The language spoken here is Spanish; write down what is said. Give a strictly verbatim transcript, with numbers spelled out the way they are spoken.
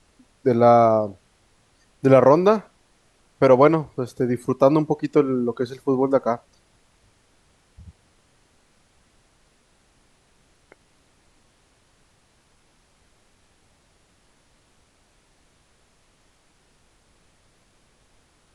de la, de la ronda, pero bueno, este, disfrutando un poquito el- lo que es el fútbol de acá.